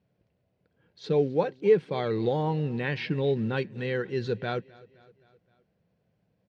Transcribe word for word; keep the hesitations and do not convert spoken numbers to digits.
So what if our long national nightmare is about